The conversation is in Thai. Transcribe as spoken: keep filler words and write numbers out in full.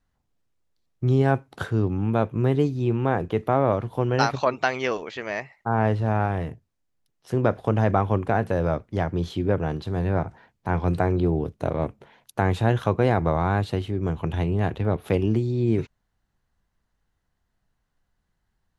เงียบขรึมแบบไม่ได้ยิ้มอ่ะเก็ตป้าแบบว่าทุกคนไม่ได้ต่างคนต่างอยู่ใช่ไหมใช่ใช่ซึ่งแบบคนไทยบางคนก็อาจจะแบบอยากมีชีวิตแบบนั้นใช่ไหมที่แบบต่างคนต่างอยู่แต่แบบต่างชาติเขาก็อยากแบบว่าใช้ชีวิตเหมือนคนไทยนี่แหละที่แบบเฟรนลี่